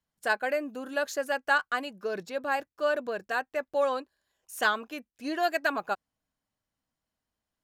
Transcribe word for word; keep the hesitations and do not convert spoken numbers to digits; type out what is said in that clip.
खर्चाकडेन दुर्लक्ष जाता आनी गरजेभायर कर भरतात तें पळोवन सामकी तिडक येता म्हाका.